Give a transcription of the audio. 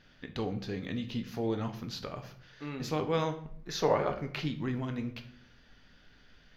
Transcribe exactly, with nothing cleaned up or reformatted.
daunting and you keep falling off and stuff. Mm. It's like, well, it's alright, I can keep rewinding